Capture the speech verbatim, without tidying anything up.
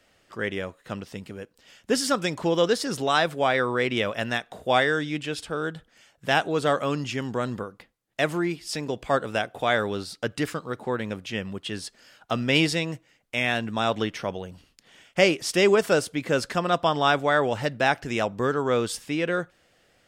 Radio, come to think of it. This is something cool, though. This is Livewire Radio, and that choir you just heard, that was our own Jim Brunberg. Every single part of that choir was a different recording of Jim, which is amazing and mildly troubling. Hey, stay with us, because coming up on Livewire, we'll head back to the Alberta Rose Theater.